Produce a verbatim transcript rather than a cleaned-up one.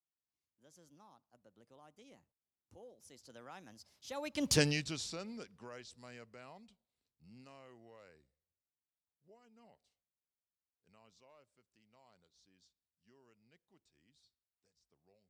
This is not a biblical idea. Paul says to the Romans, shall we continue to sin that grace may abound? No way. Why not? In Isaiah fifty-nine it says, your iniquities, that's the wrong